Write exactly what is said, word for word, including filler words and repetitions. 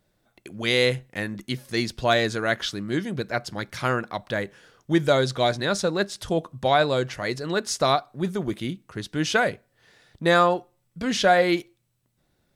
where and if these players are actually moving, but that's my current update with those guys now. So let's talk buy low trades, and let's start with the wiki, Chris Boucher. Now, Boucher,